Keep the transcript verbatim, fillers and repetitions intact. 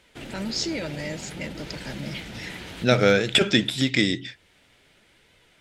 楽しいよね、スケートとかね。なんか、ちょっと一時期、